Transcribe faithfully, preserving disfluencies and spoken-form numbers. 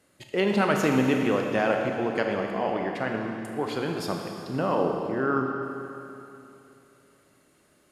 Anytime I say manipulate data, people look at me like, oh, you're trying to force it into something. No, you're